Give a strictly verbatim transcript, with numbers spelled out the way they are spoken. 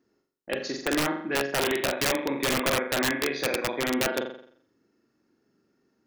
El sistema de estabilización funcionó correctamente y se recogieron datos